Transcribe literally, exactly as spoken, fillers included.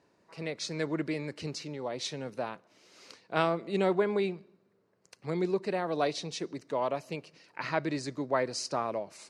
connection, there would have been the continuation of that. Um, you know, when we when we look at our relationship with God, I think a habit is a good way to start off.